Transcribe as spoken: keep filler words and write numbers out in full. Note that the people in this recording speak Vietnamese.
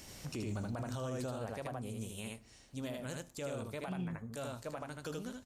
truyền bằng banh hơi cơ, là cái banh nhẹ nhẹ, nhưng mà em nó thích chơi một cái banh nặng cơ, cái banh nó cứng á,